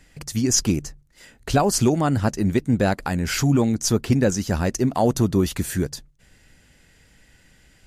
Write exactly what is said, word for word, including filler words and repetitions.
Wie es geht. Klaus Lohmann hat in Wittenberg eine Schulung zur Kindersicherheit im Auto durchgeführt.